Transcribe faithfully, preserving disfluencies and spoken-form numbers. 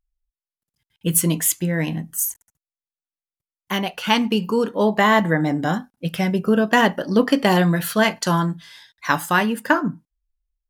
It's an experience. And it can be good or bad, remember. It can be good or bad, but look at that and reflect on how far you've come.